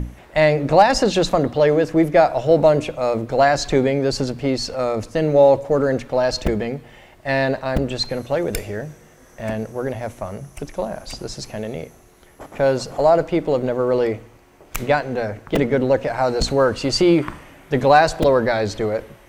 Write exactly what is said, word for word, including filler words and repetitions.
And glass is just fun to play with. We've got a whole bunch of glass tubing. This is a piece of thin wall quarter inch glass tubing. And I'm just going to play with it here. And we're going to have fun with glass. This is kind of neat. Because a lot of people have never really gotten to get a good look at how this works. You see the glass blower guys do it.